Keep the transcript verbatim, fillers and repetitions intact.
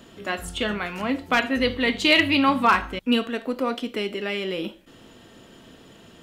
Uitați cel mai mult, parte de plăceri vinovate. Mi-au plăcut ochii tăi de la L A.